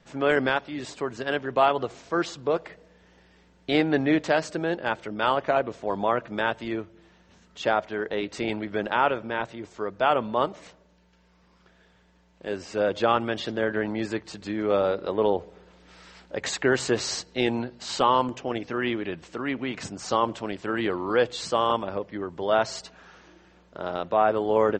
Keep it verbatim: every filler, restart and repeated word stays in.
Familiar, Matthew's towards the end of your Bible, the first book in the New Testament after Malachi, before Mark, Matthew chapter eighteen. We've been out of Matthew for about a month, as uh, John mentioned there during music, to do a, a little excursus in Psalm twenty-three. We did three weeks in Psalm twenty-three, a rich psalm. I hope you were blessed uh, by the Lord.